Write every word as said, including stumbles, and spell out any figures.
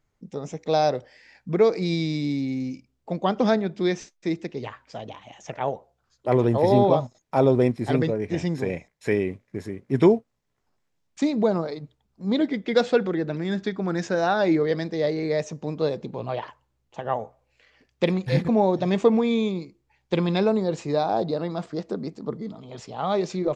Entonces, claro. Bro, ¿y con cuántos años tú decidiste que ya, o sea, ya, ya, se acabó? A los Se acabó veinticinco, a los a los veinticinco dije, sí, veinticinco. sí, sí, sí. ¿Y tú? Sí, bueno, eh, mira qué, qué casual, porque también estoy como en esa edad y obviamente ya llegué a ese punto de tipo, no, ya, se acabó. Termi- es como, también fue muy, terminé la universidad, ya no hay más fiestas, ¿viste? Porque en la universidad yo sí iba